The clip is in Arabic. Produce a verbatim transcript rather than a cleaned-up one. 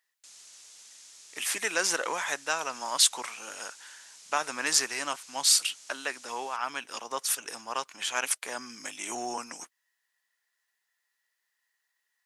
الفيل الأزرق واحد ده على ما أذكر آه، بعد ما نزل هنا في مصر قال لك ده هو عامل إيرادات في الإمارات مش عارف كام مليون.